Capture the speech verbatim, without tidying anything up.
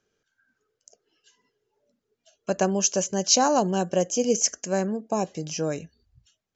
потому что сначала мы обратились к твоему папе джой